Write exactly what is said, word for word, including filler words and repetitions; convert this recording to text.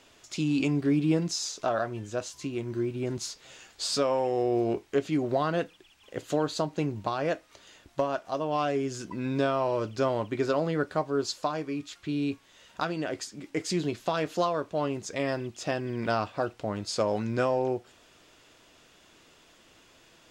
tea ingredients, or I mean zesty ingredients. So if you want it for something, buy it. But otherwise, no, don't, because it only recovers five H P. I mean, ex excuse me, five flower points and ten uh, heart points. So no.